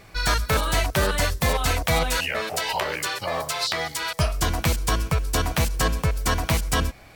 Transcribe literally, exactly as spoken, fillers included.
Я кохаю танці.